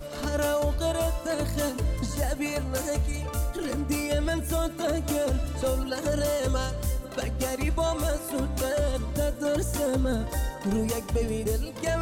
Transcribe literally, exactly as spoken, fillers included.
حرا وقردخن جابير نهكي رندي من صوتكن شغل هرما بكاري با مسودن تدرسما رويك ببيد الكم